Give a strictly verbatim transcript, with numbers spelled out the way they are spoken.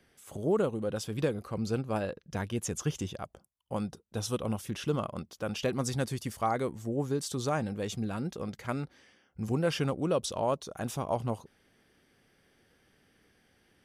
froh darüber, dass wir wiedergekommen sind, weil da geht's jetzt richtig ab. Und das wird auch noch viel schlimmer. Und dann stellt man sich natürlich die Frage, wo willst du sein, in welchem Land? Und kann ein wunderschöner Urlaubsort einfach auch noch